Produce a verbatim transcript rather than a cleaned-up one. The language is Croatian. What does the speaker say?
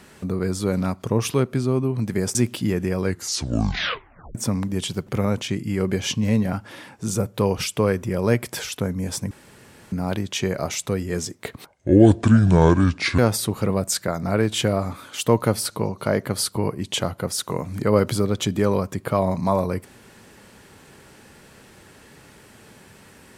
dovezuje na prošlu epizodu Dvijezik je dijalekt gdje ćete pronaći i objašnjenja za to što je dijalekt, što je mjesni narječje, a što je jezik. Ova tri narječja su hrvatska narječja, štokavsko, kajkavsko i čakavsko. I ova epizoda će djelovati kao mala lekcija.